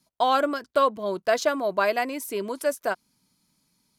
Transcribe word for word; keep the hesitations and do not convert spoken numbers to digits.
Arm तो भोंवताश्या मोबायलांनी सेमूच आसता.